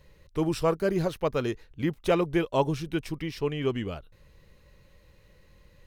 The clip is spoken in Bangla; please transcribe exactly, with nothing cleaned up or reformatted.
তবু সরকারি হাসপাতালে লিফট চালকদের অঘোষিত ছুটি শনি রবিবার।